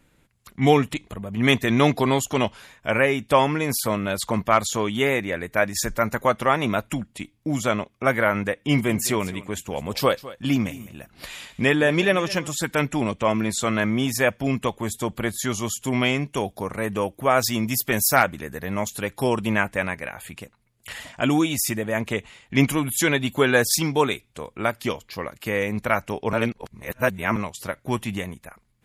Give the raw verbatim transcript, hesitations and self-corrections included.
Molti probabilmente non conoscono Ray Tomlinson, scomparso ieri all'età di settantaquattro anni, ma tutti usano la grande invenzione di quest'uomo, cioè l'email. Nel millenovecentosettantuno Tomlinson mise a punto questo prezioso strumento, corredo quasi indispensabile delle nostre coordinate anagrafiche. A lui si deve anche l'introduzione di quel simboletto, la chiocciola, che è entrato ormai nella nostra quotidianità.